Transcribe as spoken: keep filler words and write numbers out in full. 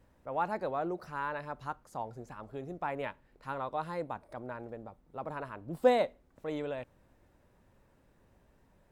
แปลว่าถ้าเกิดว่าลูกค้านะครับพัก สองถึงสาม คืนขึ้นไปเนี่ยทางเราก็ให้บัตรกำนันเป็นแบบรับประทานอาหารบุฟเฟ่ฟรีไปเลย